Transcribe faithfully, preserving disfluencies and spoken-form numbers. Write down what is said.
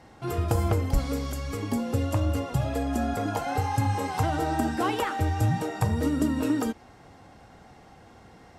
Goyang.